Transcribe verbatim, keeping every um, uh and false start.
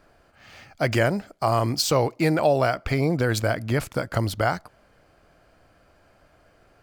Again, um, so in all that pain, there's that gift that comes back.